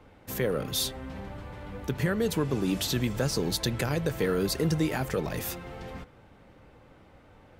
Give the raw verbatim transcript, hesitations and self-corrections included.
Pharaohs. The pyramids were believed to be vessels to guide the pharaohs into the afterlife.